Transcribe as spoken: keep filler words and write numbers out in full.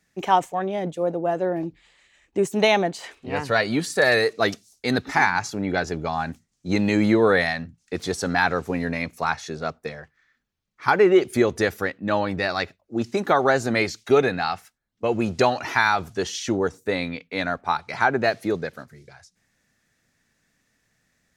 in California, enjoy the weather, and do some damage. Yeah. That's right. You said it, like, in the past, when you guys have gone, you knew you were in. It's just a matter of when your name flashes up there. How did it feel different knowing that, like, we think our resume is good enough, but we don't have the sure thing in our pocket? How did that feel different for you guys?